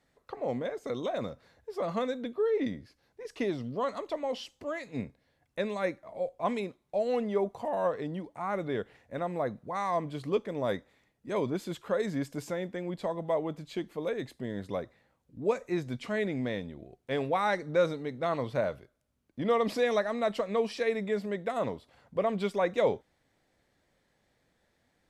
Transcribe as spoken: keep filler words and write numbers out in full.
Come on, man, it's Atlanta. It's one hundred degrees. These kids run, I'm talking about sprinting. And like, I mean, on your car and you out of there. And I'm like, wow, I'm just looking like, yo, this is crazy. It's the same thing we talk about with the Chick-fil-A experience. Like, what is the training manual? And why doesn't McDonald's have it? You know what I'm saying? Like, I'm not trying, no shade against McDonald's, but I'm just like, yo,